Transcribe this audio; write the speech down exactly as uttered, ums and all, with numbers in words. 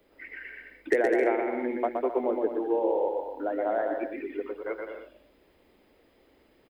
de la liga, un impacto como el que tuvo la llegada del Titi. Yo creo que